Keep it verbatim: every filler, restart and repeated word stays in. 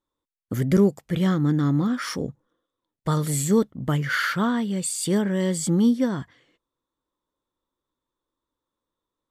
Вдруг прямо на Машу ползет большая серая змея.